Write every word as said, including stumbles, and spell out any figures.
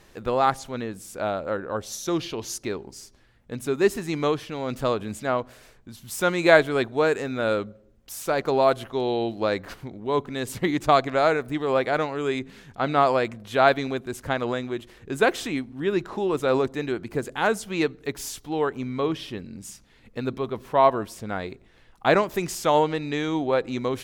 The last one is uh, our, our social skills. And so this is emotional intelligence. Now, some of you guys are like, what in the psychological, like, wokeness are you talking about? People are like, I don't really, I'm not, like, jiving with this kind of language. It's actually really cool as I looked into it, because as we explore emotions in the book of Proverbs tonight, I don't think Solomon knew what emotional